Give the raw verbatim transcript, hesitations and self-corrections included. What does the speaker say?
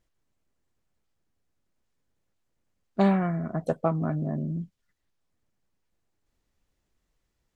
อ่าอาจจะประมาณนั้น